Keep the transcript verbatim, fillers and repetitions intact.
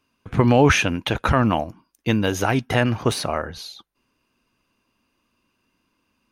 Promotion to colonel in the Zieten Hussars.